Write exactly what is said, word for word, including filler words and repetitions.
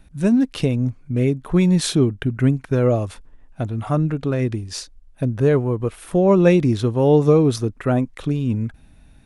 Then the king made Queen Isoud to drink thereof, and an hundred ladies. And there were but four ladies of all those that drank clean.